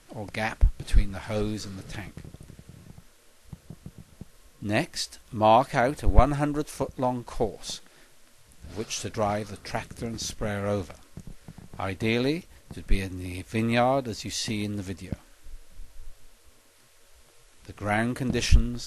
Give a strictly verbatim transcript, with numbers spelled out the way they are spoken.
or gap between the hose and the tank. Next, mark out a one hundred foot long course of which to drive the tractor and sprayer over. Ideally, it would be in the vineyard as you see in the video. The ground conditions